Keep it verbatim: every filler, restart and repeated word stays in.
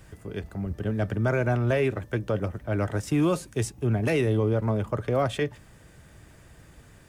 Es como el, la primera gran ley respecto a los, a los residuos, es una ley del gobierno de Jorge Valle.